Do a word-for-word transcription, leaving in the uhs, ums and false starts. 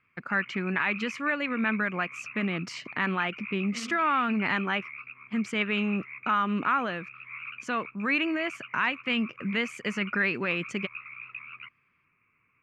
a cartoon. I just really remembered like Spinach and like being strong and like him saving um, Olive. So reading this, I think this is a great way to get